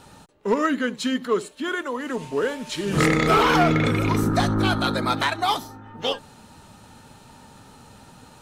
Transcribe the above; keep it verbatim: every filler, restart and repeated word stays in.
Oigan, chicos, ¿quieren oír un buen chiste? ¿Usted trata de matarnos?